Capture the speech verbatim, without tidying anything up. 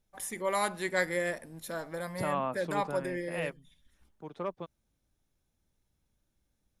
psicologica che, cioè, No, veramente dopo assolutamente. devi... Eh, purtroppo